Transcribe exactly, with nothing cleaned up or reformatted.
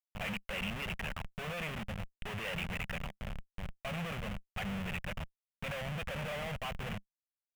அடிப்பறிவு இருக்கணும், உணர்வு பொது அறிவு இருக்கணும், பண்புருவம் அன்பு இருக்கணும். இதை வந்து கொஞ்சமாக பார்த்துக்கணும்.